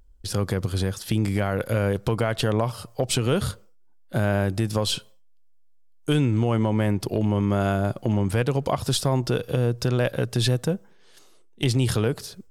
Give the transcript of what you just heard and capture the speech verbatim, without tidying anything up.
er ook hebben gezegd, Vingegaard, uh, Pogacar lag op zijn rug. Uh, dit was een mooi moment om hem, uh, om hem verder op achterstand te, uh, te, le- te zetten. Is niet gelukt.